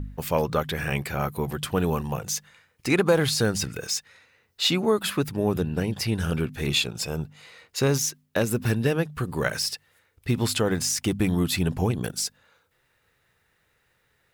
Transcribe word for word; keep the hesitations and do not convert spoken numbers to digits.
I'll follow Doctor Hancock over twenty-one months to get a better sense of this. She works with more than nineteen hundred patients and says as the pandemic progressed, people started skipping routine appointments.